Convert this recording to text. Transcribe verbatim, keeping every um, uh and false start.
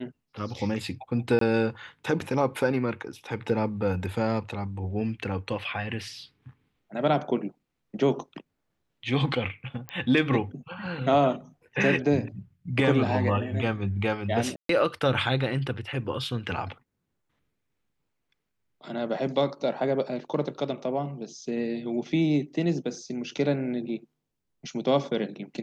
مم. تلعب خماسي. كنت آه، بتحب تلعب في أي مركز؟ بتحب تلعب دفاع، بتلعب هجوم، بتلعب تقف حارس؟ انا بلعب كله، جوكر. جوكر. ليبرو. اه تصدق، كل جامد حاجه والله، يعني. جامد جامد. بس يعني ايه اكتر حاجة انت بتحب اصلا تلعبها؟ انا بحب اكتر حاجه بقى كره القدم طبعا، بس آه، وفي تنس، بس المشكله ان ال- مش متوفر، يمكن